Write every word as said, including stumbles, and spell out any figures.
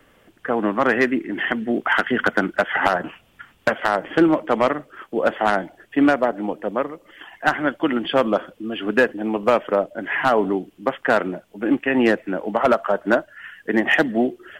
كون المرة هذه نحبوا حقيقة أفعال أفعال في المؤتمر وأفعال فيما بعد المؤتمر. احنا الكل ان شاء الله مجهوداتنا المتضافرة نحاولوا بأفكارنا وبإمكانياتنا وبعلاقاتنا ان نحبوا